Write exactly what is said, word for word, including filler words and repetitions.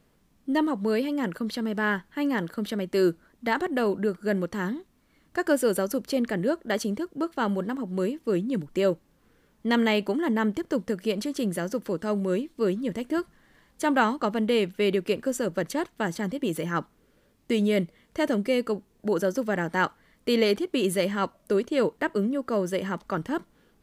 Năm học mới hai nghìn không trăm hai mươi ba hai nghìn không trăm hai mươi tư đã bắt đầu được gần một tháng. Các cơ sở giáo dục trên cả nước đã chính thức bước vào một năm học mới với nhiều mục tiêu. Năm nay cũng là năm tiếp tục thực hiện chương trình giáo dục phổ thông mới với nhiều thách thức, trong đó có vấn đề về điều kiện cơ sở vật chất và trang thiết bị dạy học. Tuy nhiên, theo thống kê của Bộ Giáo dục và Đào tạo, tỷ lệ thiết bị dạy học tối thiểu đáp ứng nhu cầu dạy học còn thấp,